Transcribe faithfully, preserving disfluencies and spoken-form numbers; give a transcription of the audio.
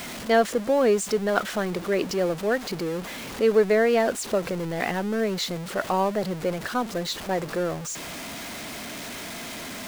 Now if the boys did not find a great deal of work to do, they were very outspoken in their admiration for all that had been accomplished by the girls.